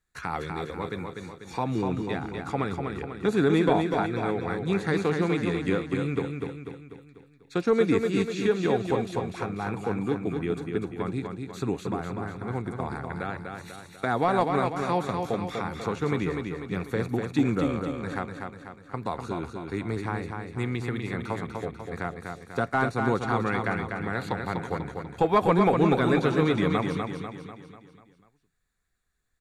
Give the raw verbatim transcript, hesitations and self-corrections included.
ข่าวอย่างเดียวแต่ว่าเป็นข้อมูลทุกอย่างเข้ามาในเข้ามาหนังสือเล่มนี้บอกผ่านหนึ่งเลยว่ายิ่งใช้โซเชียลมีเดียเยอะยิ่งโด่งโซเชียลมีเดียที่เชื่อมโยงคน สองพัน ล้านคนด้วยกลุ่มเดียวถือเป็นอุปกรณ์ที่สะดวกสบายมากๆทำให้คนติดต่อหากันได้แต่ว่าเรากำลังเข้าสังคมผ่านโซเชียลมีเดียอย่าง Facebook จริงเหรอนะครับคำตอบคือไม่ใช่นี่ไม่ใช่วิธีการเข้าสังคมนะครับจากการสำรวจชาวอเมริกันมาแล้ว สองพัน คนพบว่าคนที่หมกมุ่นกับการเล่นโซเชียลมีเดียมาก